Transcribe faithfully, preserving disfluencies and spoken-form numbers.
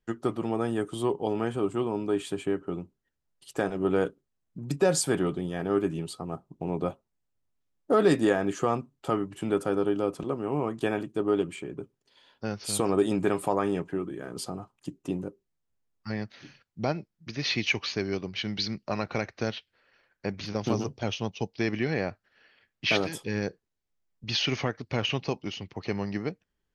Çocuk da durmadan Yakuza olmaya çalışıyordu. Onu da işte şey yapıyordun. İki tane böyle bir ders veriyordun yani öyle diyeyim sana onu da. Öyleydi yani şu an tabii bütün detaylarıyla hatırlamıyorum ama genellikle böyle bir şeydi. Evet, evet. Sonra da indirim falan yapıyordu yani sana gittiğinde. Aynen. Ben bir de şeyi çok seviyordum. Şimdi bizim ana karakter e, birden Hı fazla hı. persona toplayabiliyor ya. İşte Evet. e, bir sürü farklı persona topluyorsun Pokemon gibi.